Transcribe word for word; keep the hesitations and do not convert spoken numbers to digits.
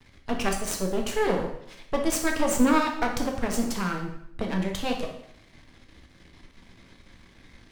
I trust this will be true, but this work has not, up to the present time, been undertaken.